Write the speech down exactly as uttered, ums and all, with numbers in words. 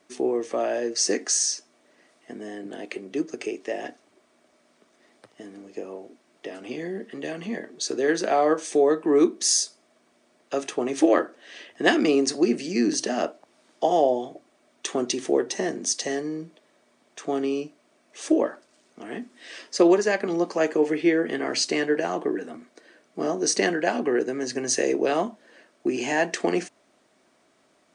four, five, six, and then I can duplicate that, and then we go down here and down here. So there's our four groups of twenty-four, and that means we've used up all twenty-four tens, ten, twenty-four. All right. So what is that going to look like over here in our standard algorithm? Well, the standard algorithm is going to say, well, we had twenty-four